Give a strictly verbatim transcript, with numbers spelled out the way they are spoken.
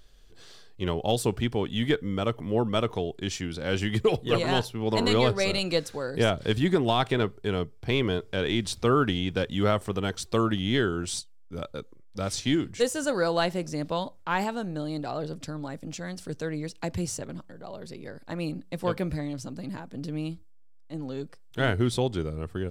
You know, also people, you get medical more medical issues as you get older. Yeah. Most people don't and then realize your rating that. gets worse. Yeah, if you can lock in a in a payment at age thirty that you have for the next thirty years, that, that's huge. This is a real life example. I have a million dollars of term life insurance for thirty years. I pay seven hundred dollars a year. I mean, if we're yep. comparing if something happened to me and Luke. Yeah, who sold you that? I forget.